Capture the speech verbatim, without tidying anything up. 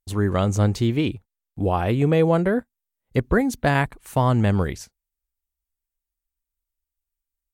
reruns on T V. Why, you may wonder? It brings back fond memories.